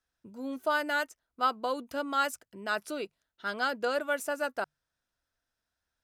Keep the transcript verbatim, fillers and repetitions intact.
गुंफा नाच वा बौध्द मास्क नाचूय हांगा दर वर्सा जाता.